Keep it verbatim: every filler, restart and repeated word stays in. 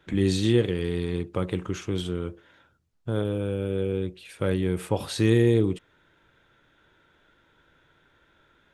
plaisir et pas quelque chose euh, euh, qu'il faille forcer ou